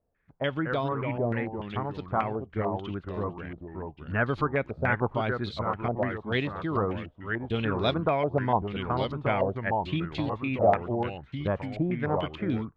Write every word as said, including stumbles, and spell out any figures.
Every dollar you donate to Tunnels of Towers goes to its program. Never forget the sacrifices of our country's greatest heroes. Donate eleven dollars a month to Tunnels of Towers at T two T dot org. That's T the number two,